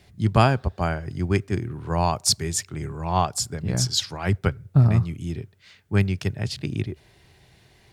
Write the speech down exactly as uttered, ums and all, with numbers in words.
You buy a papaya, you wait till it rots, basically rots. That means yeah. it's ripened, uh-huh. and then you eat it. When you can actually eat it